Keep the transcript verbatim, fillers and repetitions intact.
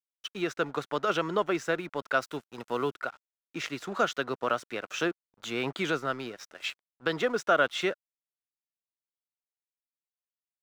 i jestem gospodarzem nowej serii podcastów Infoludka. Jeśli słuchasz tego po raz pierwszy, dzięki, że z nami jesteś. Będziemy starać się